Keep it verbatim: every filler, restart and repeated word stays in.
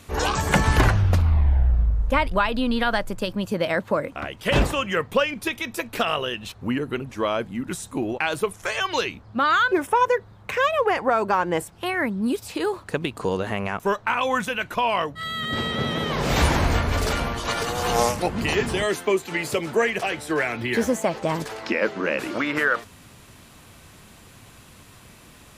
Dad, why do you need all that to take me to the airport? I canceled your plane ticket to college. We are gonna drive you to school as a family. Mom? Your father kind of went rogue on this. Aaron, you too? Could be cool to hang out. For hours in a car. Well, kids, there are supposed to be some great hikes around here. Just a sec, Dad. Get ready. We hear